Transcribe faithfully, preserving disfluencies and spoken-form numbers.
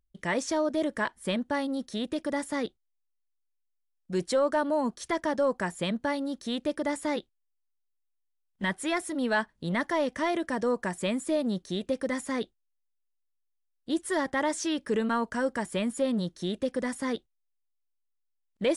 会社を出るか先輩に聞いてください。部長がもう来たかどうか先輩に聞いてください。夏休みは田舎へ帰るかどうか先生に聞いてください。いつ新しい車を買うか先生に聞いてください。レッ